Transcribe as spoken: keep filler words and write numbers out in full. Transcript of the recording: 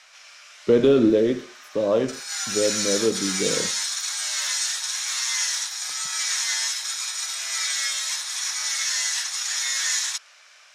Better late thrive than never be there.